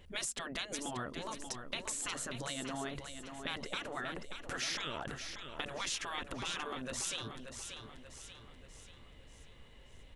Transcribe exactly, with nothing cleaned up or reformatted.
Mister Dinsmore looked excessively annoyed, and Edward pshawed and wished her at the bottom of the sea.